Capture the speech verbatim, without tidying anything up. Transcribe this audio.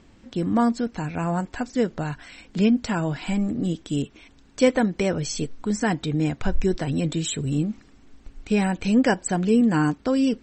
ki mangzu ta rawan takzwe ba lin tao hen ni ki jedam bewa shi kunsan dume papgyu da yen du shuyin. Tiang tenggap zamling na toyi